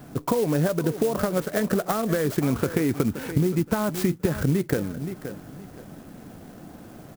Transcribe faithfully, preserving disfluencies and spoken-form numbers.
komen hebben de voorgangers enkele aanwijzingen gegeven, meditatietechnieken.